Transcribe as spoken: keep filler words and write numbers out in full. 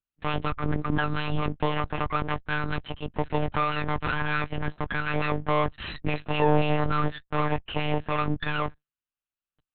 Vaya comentando mal entero, pero cuando estábamos chiquitos que estaban otra y nos tocaban las dos, desde huirnos porque eso era un caos.